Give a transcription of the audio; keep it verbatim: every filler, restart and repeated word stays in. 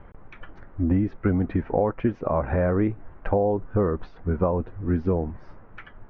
These primitive orchids are hairy, tall herbs without rhizomes.